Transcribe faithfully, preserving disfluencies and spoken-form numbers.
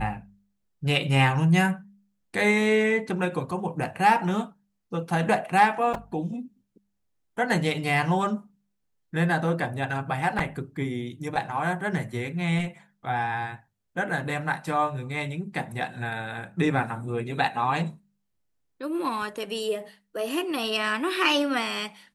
là nhẹ nhàng luôn nhá. Cái trong đây còn có một đoạn rap nữa, tôi thấy đoạn rap á, cũng rất là nhẹ nhàng luôn, nên là tôi cảm nhận là bài hát này cực kỳ như bạn nói đó, rất là dễ nghe và rất là đem lại cho người nghe những cảm nhận là đi vào lòng người như bạn nói. Đúng rồi, tại vì bài hát này à, nó hay mà